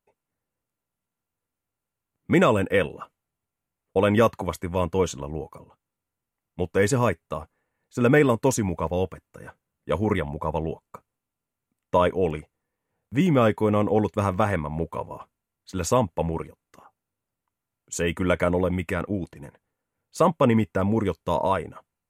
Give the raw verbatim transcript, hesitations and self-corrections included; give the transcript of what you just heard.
Minä olen Ella. Olen jatkuvasti vaan toisella luokalla. Mutta ei se haittaa, sillä meillä on tosi mukava opettaja ja hurjan mukava luokka. Tai oli. Viime aikoina on ollut vähän vähemmän mukavaa, sillä Samppa murjottaa. Se ei kylläkään ole mikään uutinen. Samppa nimittäin murjottaa aina,